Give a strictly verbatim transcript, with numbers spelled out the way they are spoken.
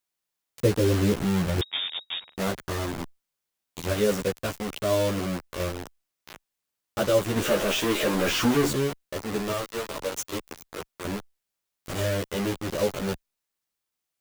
schlechter Minuten, weil ich kam. Ich war eher so der Klassenclown und ähm, hatte auf jeden Fall ein paar Schwierigkeiten in der Schule so, auf dem Gymnasium, aber das geht jetzt äh, erinnere ich mich auch an eine